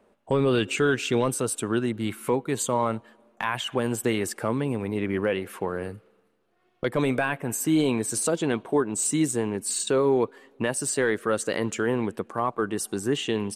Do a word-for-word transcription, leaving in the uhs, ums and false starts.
Holy Mother Church, she wants us to really be focused on Ash Wednesday is coming, and we need to be ready for it. By coming back and seeing this is such an important season, it's so necessary for us to enter in with the proper dispositions